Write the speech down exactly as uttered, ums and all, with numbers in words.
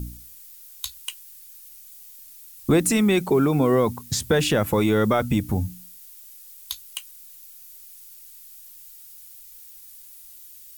Wetin make Olomorok special for Yoruba people?